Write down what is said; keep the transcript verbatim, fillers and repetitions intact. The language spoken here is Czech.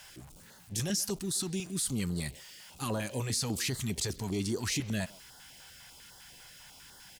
Dnes to působí úsměvně, ale ony jsou všechny předpovědi ošidné.